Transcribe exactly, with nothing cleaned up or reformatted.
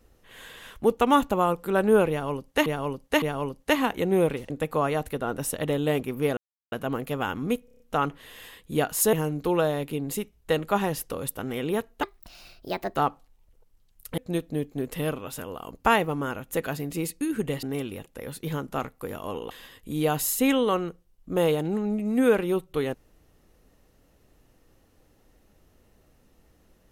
Mutta mahtavaa on kyllä nyöriä ollut tehdä, ollut tehdä, ollut tehdä ja nyörien tekoa jatketaan tässä edelleenkin vielä tämän kevään mittaan. Ja sehän tuleekin sitten kahdestoista neljättä Ja tota, nyt, nyt, nyt herrasella on päivämäärät sekaisin, siis yhdessä neljättä, jos ihan tarkkoja ollaan. Ja silloin meidän nyörijuttujen